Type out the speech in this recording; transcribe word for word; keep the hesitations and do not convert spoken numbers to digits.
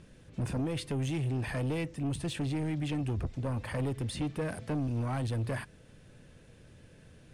ما فماش توجيه للحالات المستشفى الجامعي بجندوبه، دونك حالات بسيطه تم المعالجه نتاعها